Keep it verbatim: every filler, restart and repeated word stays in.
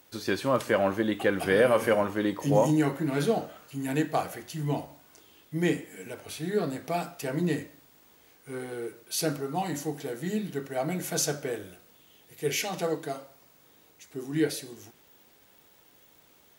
L'association à faire enlever les calvaires, à faire enlever les croix. Il n'y a aucune raison qu'il n'y en ait pas, effectivement. Mais la procédure n'est pas terminée. Euh, simplement, il faut que la ville de Ploermel fasse appel et qu'elle change d'avocat. Je peux vous lire si vous le voulez.